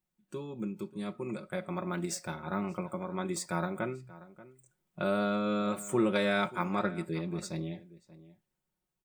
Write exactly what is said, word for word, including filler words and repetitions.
itu bentuknya pun nggak kayak kamar mandi sekarang. Kalau kamar mandi sekarang kan uh, full kayak kamar gitu ya biasanya.